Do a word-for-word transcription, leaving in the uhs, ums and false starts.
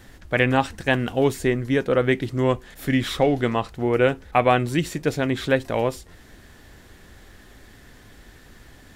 bei den Nachtrennen aussehen wird oder wirklich nur für die Show gemacht wurde. Aber an sich sieht das ja nicht schlecht aus.